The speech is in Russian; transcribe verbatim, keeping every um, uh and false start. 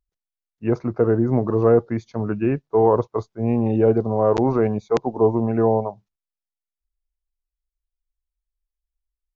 Если терроризм угрожает тысячам людей, то распространение ядерного оружия несет угрозу миллионам.